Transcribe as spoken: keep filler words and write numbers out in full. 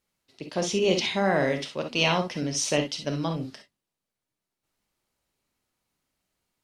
because he had heard what the alchemist said to the monk.